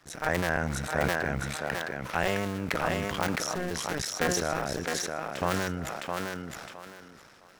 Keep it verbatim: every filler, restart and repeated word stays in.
Seiner sagte, ein Gramm Praxis ist besser als Tonnen, Tonnen, Tonnen.